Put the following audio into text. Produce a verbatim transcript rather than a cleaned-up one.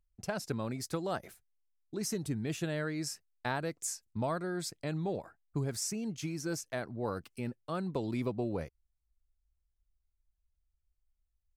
Testimonies to Life. Listen to missionaries, addicts, martyrs, and more who have seen Jesus at work in unbelievable ways.